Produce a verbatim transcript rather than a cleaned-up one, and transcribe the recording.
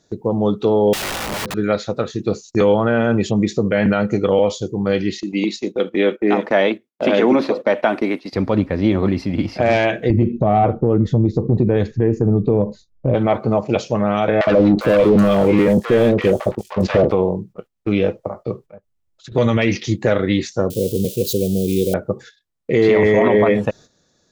qua molto rilassata la situazione, mi sono visto band anche grosse come gli A C D C, per dirti. Ok, sì, eh, che uno di... si aspetta anche che ci sia un po' di casino con gli A C D C. Eh, e di Purple, mi sono visto appunto da Strezza, è venuto eh, Mark Knopfler a suonare all'Auditorium Oriente, che ha fatto un concerto, lui è proprio, secondo me, il chitarrista, proprio mi piace da morire, ecco. E... Sì, è un suono pazzesco.